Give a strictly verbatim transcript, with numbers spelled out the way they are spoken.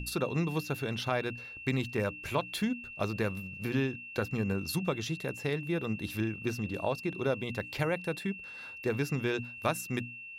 oder unbewusst dafür entscheidet, bin ich der Plot-Typ, also der will, dass mir eine super Geschichte erzählt wird und ich will wissen, wie die ausgeht, oder bin ich der Character-Typ, der wissen will, was mit